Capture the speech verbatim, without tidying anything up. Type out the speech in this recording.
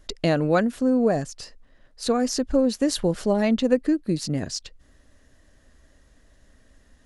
and one flew west, so I suppose this will fly into the cuckoo's nest."